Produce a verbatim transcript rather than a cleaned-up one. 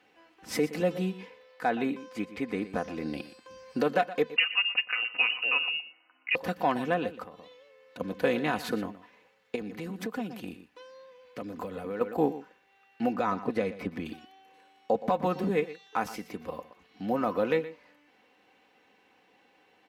ସେଇଥିଲାଗି କାଲି ଚିଠି ଦେଇପାରିଲିନି। ଦାଦା କଥା କ'ଣ ହେଲା ଲେଖ। ତମେ ତ ଏଇନେ ଆସୁନ, ଏମିତି ହେଉଛୁ କାହିଁକି? ତମେ ଗଲାବେଳକୁ ମୁଁ ଗାଁକୁ ଯାଇଥିବି, ଅପା ବୋଧହୁଏ ଆସିଥିବ। ମୁଁ ନଗଲେ